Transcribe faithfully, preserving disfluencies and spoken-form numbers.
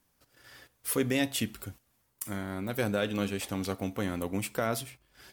foi bem atípica. Uh, na verdade, nós já estamos acompanhando alguns casos